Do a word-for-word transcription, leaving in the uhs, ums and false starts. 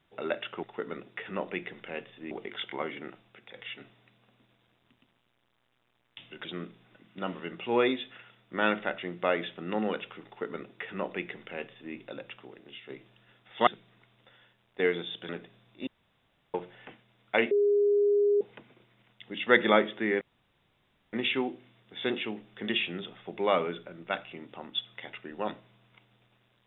electrical equipment cannot be compared to the explosion protection. Because the number of employees, manufacturing base for non-electrical equipment cannot be compared to the electrical industry. There is a specific of eight which regulates the initial essential conditions for blowers and vacuum pumps, category one.